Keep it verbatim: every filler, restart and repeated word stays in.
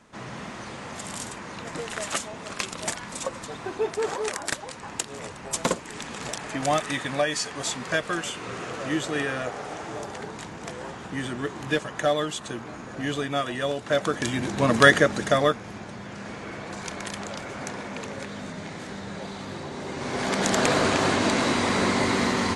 If you want, you can lace it with some peppers. Usually uh, use a different colors, to usually not a yellow pepper because you want to break up the color.